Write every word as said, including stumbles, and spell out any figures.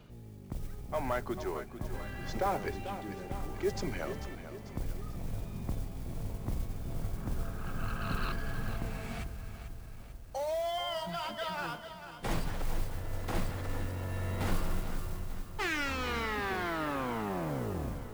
I'm Michael Jordan. Stop it. Get some help. Oh my God!